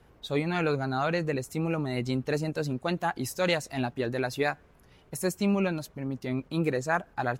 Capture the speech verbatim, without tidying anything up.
Soy uno de los ganadores del estímulo Medellín trescientos cincuenta Historias en la piel de la ciudad. Este estímulo nos permitió ingresar al